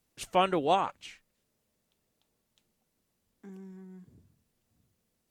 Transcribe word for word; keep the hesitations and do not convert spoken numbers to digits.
It's fun to watch. Mm.